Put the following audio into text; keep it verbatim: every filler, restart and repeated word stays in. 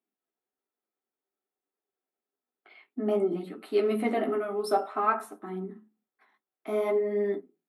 Männlich, okay. Mir fällt dann immer nur Rosa Parks ein. Ähm